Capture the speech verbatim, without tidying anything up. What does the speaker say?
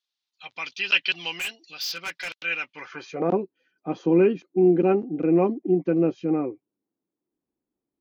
A partir d'aquest moment, la seva carrera professional assoleix un gran renom internacional.